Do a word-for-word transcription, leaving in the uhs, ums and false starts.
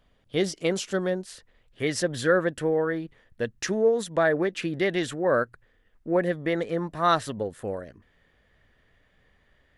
His instruments, his observatory, the tools by which he did his work would have been impossible for him.